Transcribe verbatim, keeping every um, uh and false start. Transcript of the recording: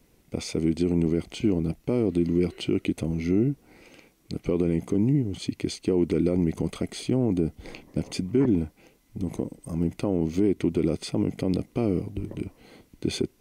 Parce que ça veut dire une ouverture. On a peur de l'ouverture qui est en jeu. On a peur de l'inconnu aussi. Qu'est-ce qu'il y a au-delà de mes contractions, de ma petite bulle? Donc, on, en même temps, on veut être au-delà de ça. En même temps, on a peur de, de, de cette